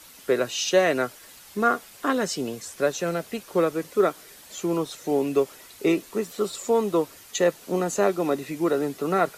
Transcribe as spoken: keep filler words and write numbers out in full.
per la scena, ma alla sinistra c'è una piccola apertura su uno sfondo, e questo sfondo c'è una sagoma di figura dentro un arco.